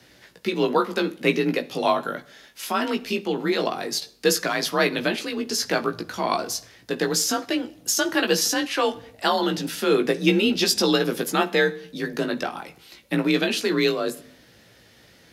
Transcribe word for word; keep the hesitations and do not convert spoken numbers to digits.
The people that worked with him, they didn't get pellagra. Finally, people realized this guy's right, and eventually we discovered the cause, that there was something, some kind of essential element in food that you need just to live. If it's not there, you're gonna die. And we eventually realized